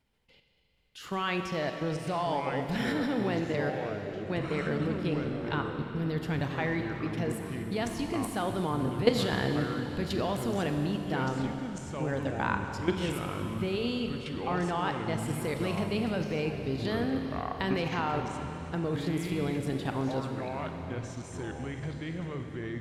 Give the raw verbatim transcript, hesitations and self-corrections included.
trying to resolve when they're when they're looking um, when they're trying to hire you, because yes, you can sell them on the vision, but you also want to meet them where they're at, because they are not necessarily, they have a vague vision and they have emotions, feelings, and challenges. Not necessarily, they have a vague